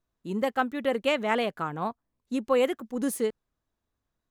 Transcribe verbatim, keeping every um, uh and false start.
இந்த கம்ப்யூட்டருக்கே வேலைய காணோம், இப்போ எதுக்கு புதுசு?